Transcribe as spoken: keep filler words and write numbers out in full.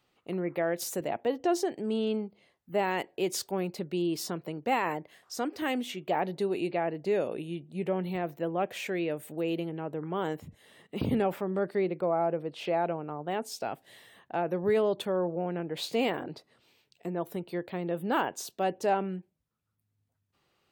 in regards to that. But it doesn't mean that it's going to be something bad. Sometimes you got to do what you got to do. You you don't have the luxury of waiting another month, you know, for Mercury to go out of its shadow and all that stuff. Uh, the realtor won't understand, and they'll think you're kind of nuts. But um,